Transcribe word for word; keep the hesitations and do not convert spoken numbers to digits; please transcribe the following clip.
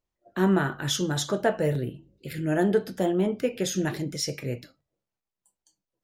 Ama a su mascota Perry, ignorando totalmente que es un agente secreto.